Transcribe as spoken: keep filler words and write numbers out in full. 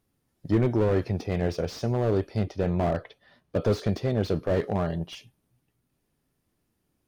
Uniglory containers are similarly painted and marked, but those containers are bright orange.